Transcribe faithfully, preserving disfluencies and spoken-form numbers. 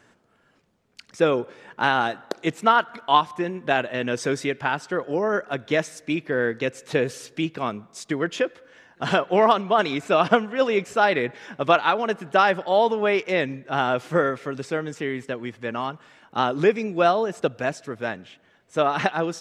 So uh, it's not often that an associate pastor or a guest speaker gets to speak on stewardship uh, or on money, so I'm really excited. But I wanted to dive all the way in uh, for, for the sermon series that we've been on. Uh, Living well is the best revenge. So I, I was